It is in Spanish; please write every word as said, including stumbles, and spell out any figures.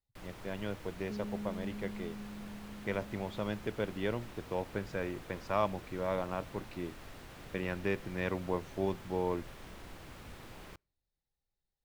en este año después de esa Copa América que, que lastimosamente perdieron, que todos pensé- pensábamos que iba a ganar porque venían de tener un buen fútbol.